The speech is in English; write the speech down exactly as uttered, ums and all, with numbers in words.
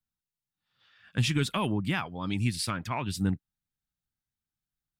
And she goes, oh, well, yeah. Well, I mean, he's a Scientologist. And then